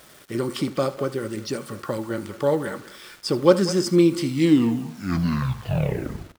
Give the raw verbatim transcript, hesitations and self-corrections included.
They don't keep up with it, or they jump from program to program. So what does this mean to you?